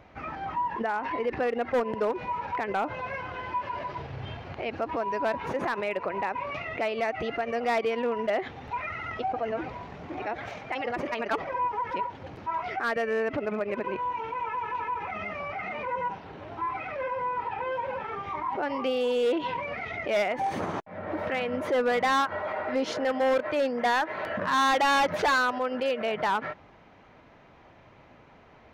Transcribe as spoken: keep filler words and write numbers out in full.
ഇതാ ഇതിപ്പോൾ ഇവിടുന്ന് പൊന്തും, കണ്ടോ? ഇപ്പോൾ പൊന്ത് കുറച്ച് സമയം എടുക്കണ്ട, കയ്യിൽ തീപ്പന്തും കാര്യമെല്ലാം ഉണ്ട്. ഇപ്പോൾ പൊന്തും, ടൈം എടുക്കാം, ടൈം എടുക്കാം. അതെ അതെ അതെ പൊന്തും പൊന്തി പൊന്തി പൊന്തി യെസ് ഫ്രണ്ട്സ്. ഇവിടെ വിഷ്ണുമൂർത്തി ഉണ്ട്, ആടെ ചാമുണ്ടി ഉണ്ട് കേട്ടോ.